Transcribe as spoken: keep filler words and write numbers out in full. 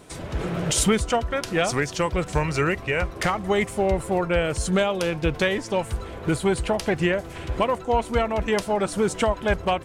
Swiss chocolate, yeah. Swiss chocolate from Zurich, yeah. Can't wait for, for the smell and the taste of the Swiss chocolate here. But of course we are not here for the Swiss chocolate, but